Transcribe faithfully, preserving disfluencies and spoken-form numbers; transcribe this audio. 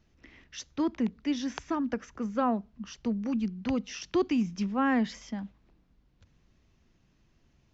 Что ты? Ты же сам так сказал, что будет дочь. Что ты издеваешься?